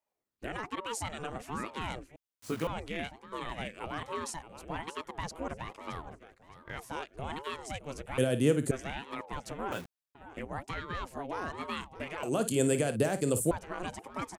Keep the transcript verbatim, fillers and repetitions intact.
They're not going to be sending number four again. So go and get. You know, like a lot of Harrison was wanting to get the best quarterback available. I thought going to get Zeke was a great idea because they were built to run. It worked out well for a while, and then they, they got lucky and they got Dak in the fourth round.